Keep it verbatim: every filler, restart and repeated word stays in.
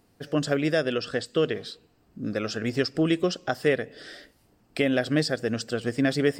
Responsabilidad de los gestores de los servicios públicos hacer que en las mesas de nuestras vecinas y vecinos